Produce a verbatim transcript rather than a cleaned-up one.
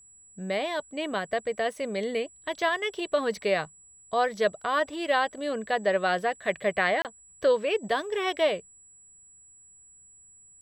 मैं अपने माता पिता से मिलने अचानक ही पहुँच गया और जब आधी रात में उनका दरवाज़ा खटखटाया तो वे दंग रह गए।